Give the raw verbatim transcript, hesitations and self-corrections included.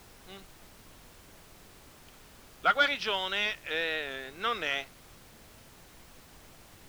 La guarigione eh, non è